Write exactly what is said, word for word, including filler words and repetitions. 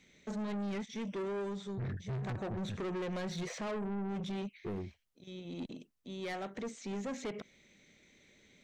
as manias de idoso, de estar com alguns problemas de saúde, e, e ela precisa ser